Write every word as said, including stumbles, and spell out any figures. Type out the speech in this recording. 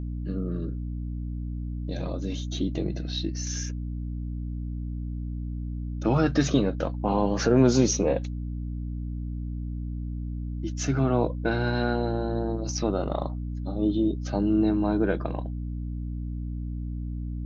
うん。いやー、ぜひ聞いてみてほしいです。どうやって好きになった？ああ、それむずいっすね。いつ頃、うーん、そうだな。さん、さんねんまえぐらいかな。